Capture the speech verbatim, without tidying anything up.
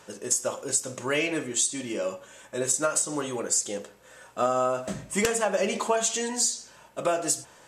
It's the it's the brain of your studio, and it's not somewhere you want to skimp. Uh, if you guys have any questions about this